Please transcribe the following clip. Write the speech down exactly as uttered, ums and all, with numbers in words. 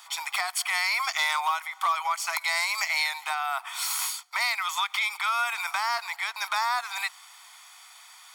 in the Cats game, and a lot of you probably watched that game, and uh, man, it was looking good and the bad and the good and the bad, and then it